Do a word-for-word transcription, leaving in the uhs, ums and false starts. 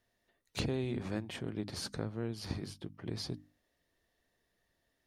Kay eventually discovers his duplicity.